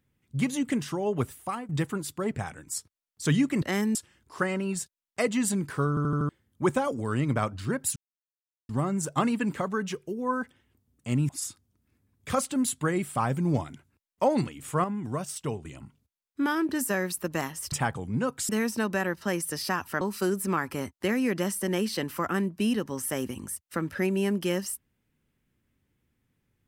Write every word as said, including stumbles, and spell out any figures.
gives you control with five different spray patterns, so you can ends, crannies, edges, and curves without worrying about drips, runs, uneven coverage, or anything else. Custom Spray five in one, only from Rust-Oleum. Mom deserves the best. Tackle nooks. There's no better place to shop for Whole Foods Market. They're your destination for unbeatable savings, from premium gifts